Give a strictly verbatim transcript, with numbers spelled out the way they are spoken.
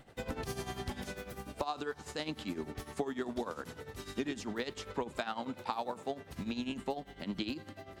Father, thank you for your word. It is rich, profound, powerful, meaningful, and deep.